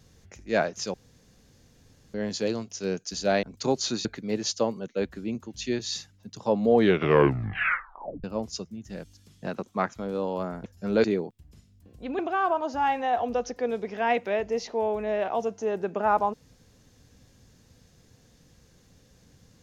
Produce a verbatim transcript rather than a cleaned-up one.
ja, het is al weer in Zeeland uh, te zijn. Een trotse leuke middenstand met leuke winkeltjes. En toch al mooie ruim. De Randstad niet hebt. Ja, dat maakt mij wel uh, een leuk deel. Je moet een Brabander zijn uh, om dat te kunnen begrijpen. Het is gewoon uh, altijd uh, de Brabant.